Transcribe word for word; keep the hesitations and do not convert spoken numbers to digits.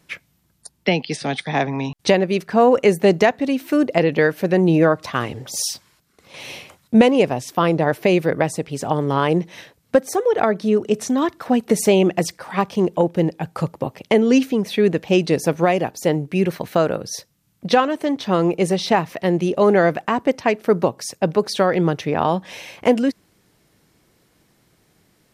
Thank you so much for having me. Genevieve Ko is the deputy food editor for the New York Times. Many of us find our favorite recipes online, but some would argue it's not quite the same as cracking open a cookbook and leafing through the pages of write-ups and beautiful photos. Jonathan Chung is a chef and the owner of Appetite for Books, a bookstore in Montreal, and Lucy